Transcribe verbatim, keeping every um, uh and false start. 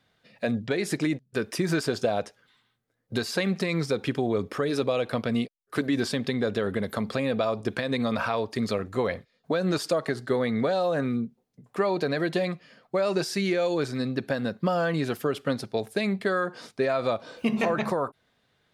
And basically, the thesis is that the same things that people will praise about a company could be the same thing that they're going to complain about depending on how things are going. When the stock is going well and growth and everything, well, the C E O is an independent mind. He's a first principle thinker. They have a hardcore